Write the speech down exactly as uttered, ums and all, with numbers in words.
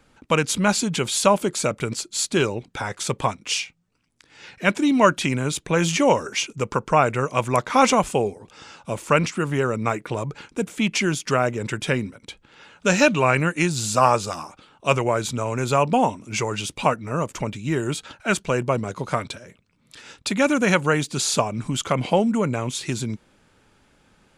but its message of self-acceptance still packs a punch. Anthony Martinez plays Georges, the proprietor of La Cage aux Folles, a French Riviera nightclub that features drag entertainment. The headliner is Zaza, otherwise known as Alban, Georges' partner of twenty years, as played by Michael Conte. Together they have raised a son who's come home to announce his